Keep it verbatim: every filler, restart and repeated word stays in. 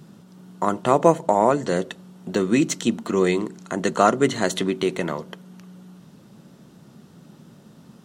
On top of all that, the weeds keep growing and the garbage has to be taken out.